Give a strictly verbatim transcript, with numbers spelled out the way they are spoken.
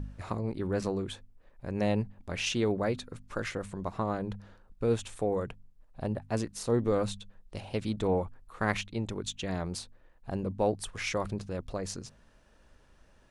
He hung irresolute, and then, by sheer weight of pressure from behind, burst forward, and as it so burst, the heavy door crashed into its jambs, and the bolts were shot into their places.